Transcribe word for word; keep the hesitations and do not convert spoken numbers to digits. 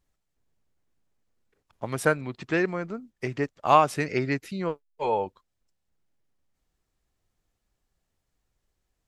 Ama sen multiplayer mi oynadın? Ehliyet. Aa, senin ehliyetin yok.